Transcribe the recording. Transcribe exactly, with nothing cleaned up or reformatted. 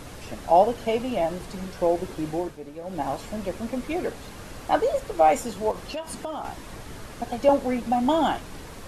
all the K V Ms to control the keyboard, video, mouse from different computers. Now these devices work just fine, but they don't read my mind.